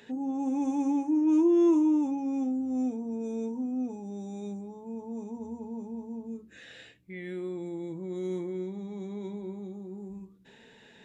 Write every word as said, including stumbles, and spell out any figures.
Ooh, you.